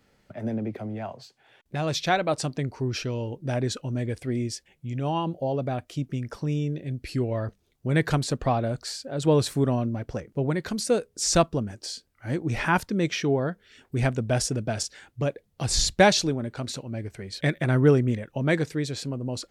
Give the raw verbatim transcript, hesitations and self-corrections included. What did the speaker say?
and then they become yells. Now let's chat about something crucial, that is omega threes. You know I'm all about keeping clean and pure when it comes to products as well as food on my plate. But when it comes to supplements, right, we have to make sure we have the best of the best, but especially when it comes to omega threes. And, and I really mean it. Omega threes are some of the most